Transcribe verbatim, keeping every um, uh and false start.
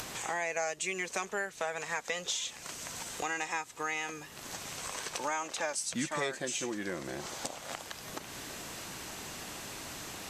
Alright, uh, Junior Thumper, five and a half inch, one and a half gram, round test. You charge. Pay attention to what you're doing, man.